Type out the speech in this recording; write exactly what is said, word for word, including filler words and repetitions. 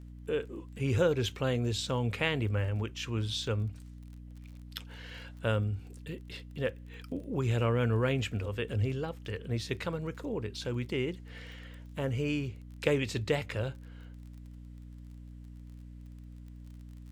uh, he heard us playing this song Candyman, which was, um, um, you know, we had our own arrangement of it, and he loved it, and he said, come and record it. So we did, and he gave it to Decca,